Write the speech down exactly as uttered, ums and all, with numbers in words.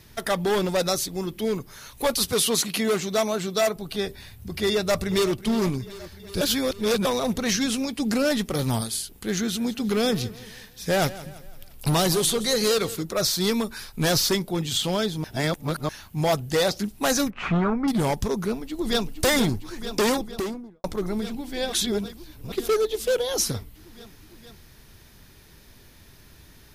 acabou, não vai dar segundo turno. Quantas pessoas que queriam ajudar não ajudaram porque, porque ia dar primeiro turno? Então, é um prejuízo muito grande para nós, um prejuízo muito grande, certo? Mas eu sou guerreiro, eu fui para cima, né, sem condições, modesto, mas eu tinha o melhor programa de governo. Tenho, eu tenho o melhor programa de governo, o que fez a diferença.